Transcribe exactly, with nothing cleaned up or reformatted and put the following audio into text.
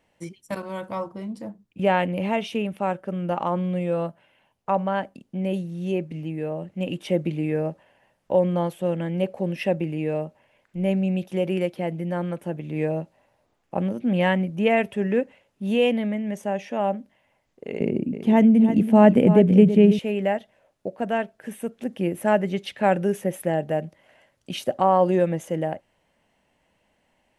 Fiziksel olarak algılayınca. Yani her şeyin farkında, anlıyor ama ne yiyebiliyor, ne içebiliyor. Ondan sonra ne konuşabiliyor, ne mimikleriyle kendini anlatabiliyor. Anladın mı? Yani diğer türlü yeğenimin mesela şu an e, kendini ifade edebileceği şeyler o kadar kısıtlı ki sadece çıkardığı seslerden işte ağlıyor mesela.